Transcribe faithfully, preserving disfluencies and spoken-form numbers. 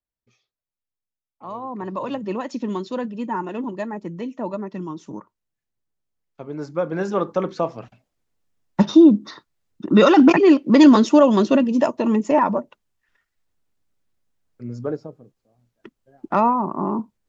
يعني اه، ما انا بقول لك كان- دلوقتي في المنصوره الجديده عملوا لهم جامعه الدلتا وجامعه المنصوره. فبالنسبة بالنسبة للطالب سفر. اكيد. بيقول لك بين ال- بين المنصوره والمنصوره الجديده اكتر من ساعه برضه. بالنسبة لي سفر بصراحة. اه اه.